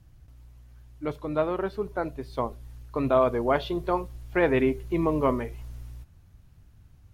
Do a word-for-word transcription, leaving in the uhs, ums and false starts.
Los condados resultantes son: Condado de Washington, Frederick y Montgomery.